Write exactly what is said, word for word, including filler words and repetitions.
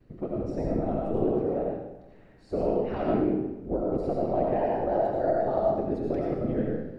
put on the same amount of fluid through it. So how do you work with something like that? Well, that's where our positive displacement meter